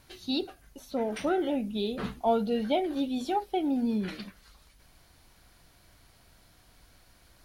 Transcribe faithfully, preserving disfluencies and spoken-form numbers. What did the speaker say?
équipes sont reléguées en deuxième division féminine.